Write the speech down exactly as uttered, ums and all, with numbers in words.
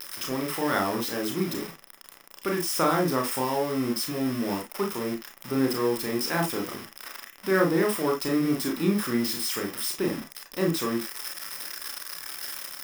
twenty-four hours as we do, but its sides are following its moon more quickly than it rotates after them. They are therefore tending to increase its rate of spin, entering